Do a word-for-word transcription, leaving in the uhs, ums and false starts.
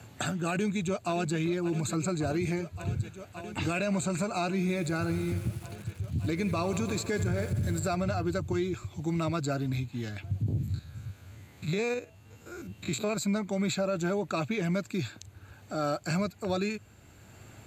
गाड़ियों की जो आवाजाही है वो मुसलसल जारी है, गाड़ियाँ मुसलसल आ रही है जा रही है, लेकिन बावजूद इसके जो है इंतज़ाम ने अभी तक कोई हुक्मनामा जारी नहीं किया है। ये किश्तवाड़ सिंधन कौमी शाहरा जो है वो काफ़ी अहमियत की अहमियत वाली